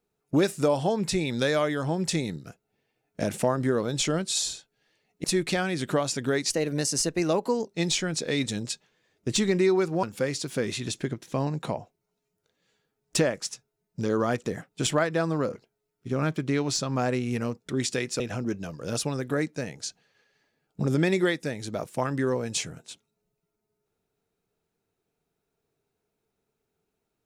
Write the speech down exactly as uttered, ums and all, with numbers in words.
with the home team. They are your home team at Farm Bureau Insurance. Two counties across the great state of Mississippi, local insurance agents that you can deal with one face-to-face. You just pick up the phone and call. Text. They're right there, just right down the road. You don't have to deal with somebody, you know, three states, eight hundred number. That's one of the great things. One of the many great things about Farm Bureau Insurance.